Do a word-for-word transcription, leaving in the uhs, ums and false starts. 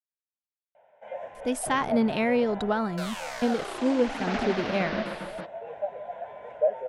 They sat in an aerial dwelling, and it flew with them through the air.